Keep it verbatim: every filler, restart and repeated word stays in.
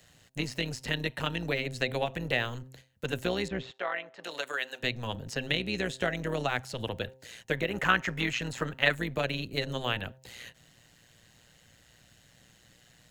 These things tend to come in waves. They go up and down. But the Phillies are starting to deliver in the big moments, and maybe they're starting to relax a little bit. They're getting contributions from everybody in the lineup.